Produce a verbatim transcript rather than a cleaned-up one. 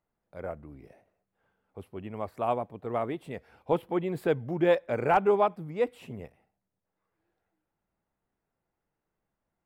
raduje. Hospodinova sláva potrvá věčně. Hospodin se bude radovat věčně.